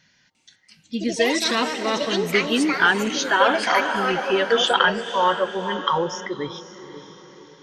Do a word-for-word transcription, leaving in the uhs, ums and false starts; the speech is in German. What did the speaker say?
Die Gesellschaft war von Beginn an stark auf militärische Anforderungen ausgerichtet.